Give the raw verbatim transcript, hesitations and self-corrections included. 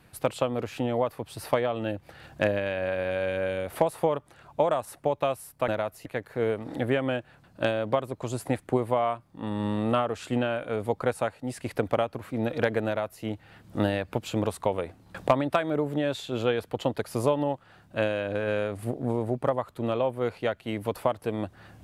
Dostarczamy roślinie łatwo przyswajalny e, fosfor oraz potas. Ta generacja, jak wiemy, e, bardzo korzystnie wpływa mm, na roślinę w okresach niskich temperatur i regeneracji e, poprzymrozkowej. Pamiętajmy również, że jest początek sezonu e, w, w uprawach tunelowych, jak i w otwartym